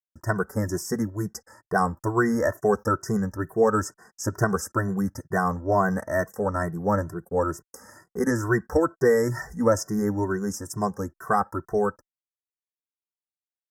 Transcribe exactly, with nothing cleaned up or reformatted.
September Kansas City wheat down three at four thirteen and three quarters. September spring wheat down one at four ninety-one and three quarters. It is report day. U S D A will release its monthly crop report